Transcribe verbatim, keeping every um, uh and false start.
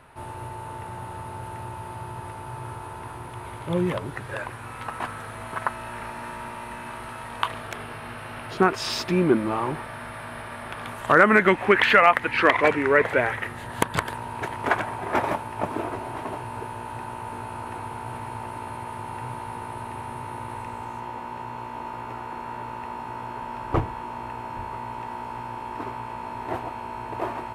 Oh yeah, look at that. It's not steaming though. Alright, I'm gonna go quick shut off the truck. I'll be right back.